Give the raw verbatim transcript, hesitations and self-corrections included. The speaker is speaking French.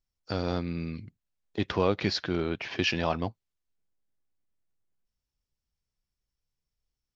Euh, et toi, qu'est-ce que tu fais généralement?